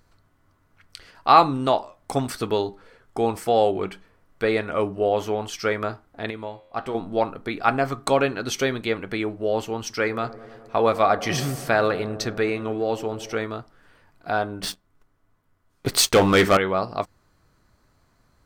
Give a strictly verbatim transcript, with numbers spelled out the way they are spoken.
I'm not comfortable going forward being a Warzone streamer anymore. I don't want to be. I never got into the streaming game to be a Warzone streamer. However, I just fell into being a Warzone streamer, and it's done me very well. I've